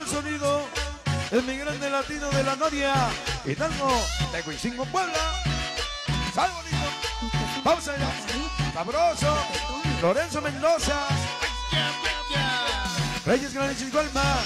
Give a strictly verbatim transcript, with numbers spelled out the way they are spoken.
El sonido, el mi grande latino de la Noria, Hidalgo, de Huizingo, Puebla. Sal bonito, vamos allá, sabroso, Lorenzo Mendoza, Reyes Grandes y Gualma,